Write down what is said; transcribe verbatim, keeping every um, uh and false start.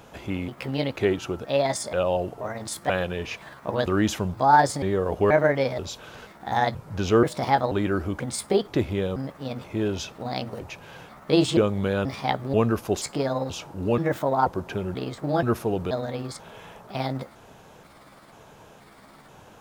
He communicates with A S L or in Spanish, or whether he's from Bosnia or wherever it is, uh, deserves to have a leader who can speak to him in his language. These young men have wonderful skills, wonderful opportunities, wonderful abilities, and